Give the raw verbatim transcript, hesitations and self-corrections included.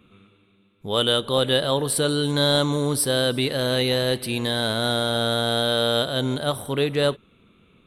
ولقد أرسلنا موسى بآياتنا أن أخرج